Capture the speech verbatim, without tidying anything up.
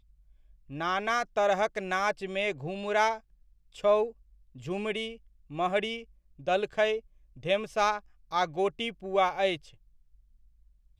नाना तरहक नाचमे घुमुरा, छउ, झुमरि, महरी, दलखइ, धेमसा आ गोटीपुआ अछि।